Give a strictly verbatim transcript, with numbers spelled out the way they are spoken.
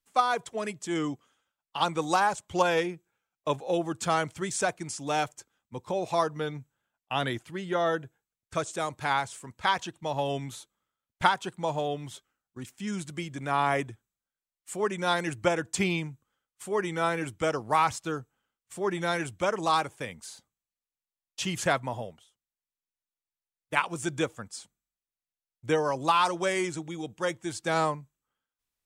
five twenty-two on the last play of overtime, three seconds left. Mecole Hardman on a three-yard touchdown pass from Patrick Mahomes. Patrick Mahomes refused to be denied. 49ers better team. 49ers better roster. 49ers better a lot of things. Chiefs have Mahomes. That was the difference. There are a lot of ways that we will break this down.